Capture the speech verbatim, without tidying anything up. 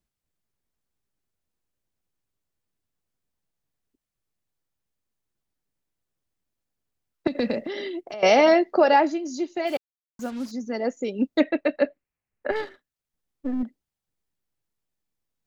É, coragens diferentes, vamos dizer assim.